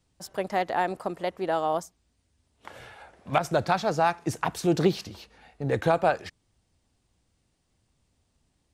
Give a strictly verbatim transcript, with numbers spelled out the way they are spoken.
Das bringt halt einem komplett wieder raus. Was Natascha sagt, ist absolut richtig. Denn der Körper